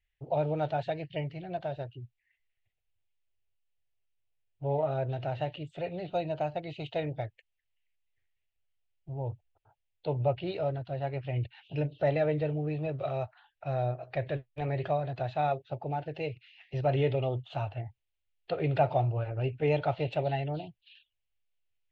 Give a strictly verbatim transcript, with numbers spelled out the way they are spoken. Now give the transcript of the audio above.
और वो नताशा की फ्रेंड थी ना, नताशा की, वो अ, नताशा की फ्रेंड नहीं, सॉरी, नताशा की सिस्टर इनफैक्ट, वो। तो बकी और नताशा के फ्रेंड, मतलब पहले अवेंजर मूवीज में कैप्टन अमेरिका और नताशा सबको मारते थे, इस बार ये दोनों साथ हैं। तो इनका कॉम्बो है भाई, पेयर काफी अच्छा बना है इन्होंने।